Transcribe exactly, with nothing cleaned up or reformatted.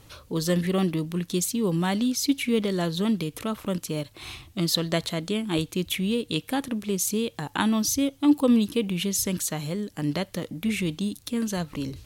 aux environs de Boulkessi au Mali, situé dans la zone des trois frontières. Un soldat tchadien a été tué et quatre blessés, a annoncé un communiqué du G cinq Sahel en date du jeudi quinze avril.